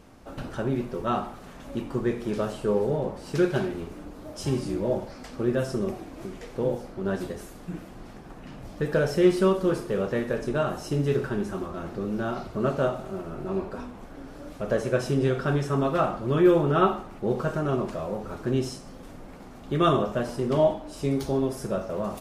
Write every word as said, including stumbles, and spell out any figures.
旅人が行くべき場所を知るために地図を取り出すのと同じです。それから聖書を通して私たちが信じる神様がどんなどなたなのか、私が信じる神様がどのようなお方なのかを確認し、今の私の信仰の姿は